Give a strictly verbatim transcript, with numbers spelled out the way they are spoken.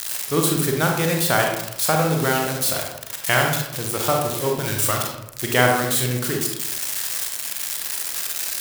Those who could not get inside sat on the ground outside, and, as the hut was open in front, the gathering soon increased.